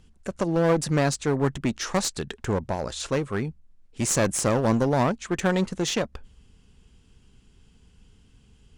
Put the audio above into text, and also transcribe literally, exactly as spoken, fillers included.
that the Lords Master were to be trusted to abolish slavery. He said so on the launch, returning to the ship.